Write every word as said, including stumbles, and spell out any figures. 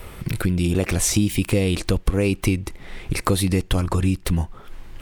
quindi le classifiche, il top rated, il cosiddetto algoritmo.